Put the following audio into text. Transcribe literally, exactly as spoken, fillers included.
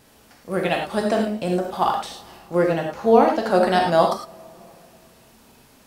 We're going to put them in the pot. We're going to pour the coconut milk